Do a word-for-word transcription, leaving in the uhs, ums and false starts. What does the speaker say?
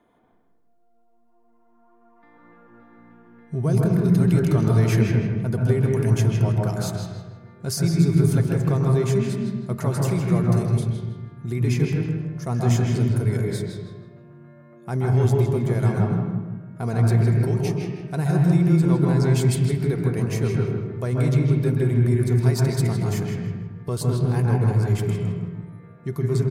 Welcome to the thirtieth conversation at the Play to Potential podcast, a series of reflective conversations across three broad themes: leadership, transitions, and careers. I'm your host Deepak Jayaraman. I'm an executive coach, and I help leaders and organizations play to their potential by engaging with them during periods of high-stakes transition, personal and organizational. You could visit